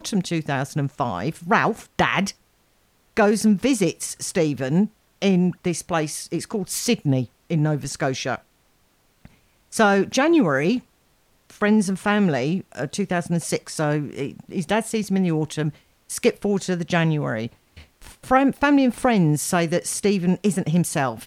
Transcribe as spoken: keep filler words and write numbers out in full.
from two thousand five, Ralph, Dad, goes and visits Stephen in this place. It's called Sydney in Nova Scotia. So January, friends and family, uh, two thousand six. So it, his dad sees him in the autumn. Skip forward to the January. Fam- family and friends say that Stephen isn't himself.